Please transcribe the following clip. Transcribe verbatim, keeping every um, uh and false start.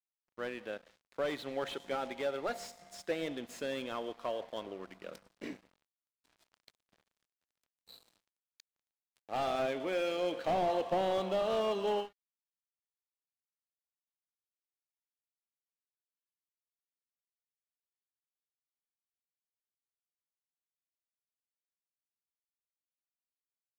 ready to praise and worship God together, let's stand and sing, I Will Call Upon the Lord together. I will call upon the Lord.